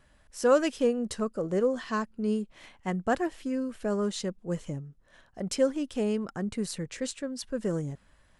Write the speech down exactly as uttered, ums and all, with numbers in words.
So the king took a little hackney and but a few fellowship with him, until he came unto Sir Tristram's pavilion.